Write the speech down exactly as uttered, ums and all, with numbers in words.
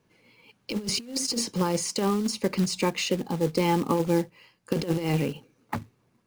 It was used to supply stones for construction of a dam over Godavari.